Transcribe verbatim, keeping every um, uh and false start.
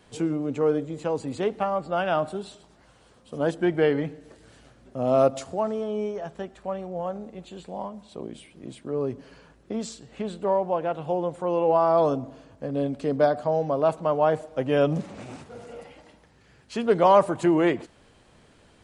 To enjoy the details, he's eight pounds, nine ounces. So nice big baby. Uh, twenty, I think twenty-one inches long. So he's he's really, he's he's adorable. I got to hold him for a little while and, and then came back home. I left my wife again. She's been gone for two weeks.